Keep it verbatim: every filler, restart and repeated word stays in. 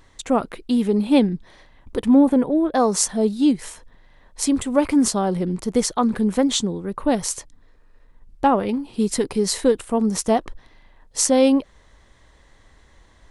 struck even him, but more than all else her youth seemed to reconcile him to this unconventional request. Bowing, he took his foot from the step, saying,